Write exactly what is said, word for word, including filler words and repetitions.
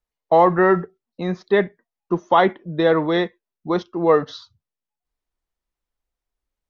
ordered instead to fight their way westwards.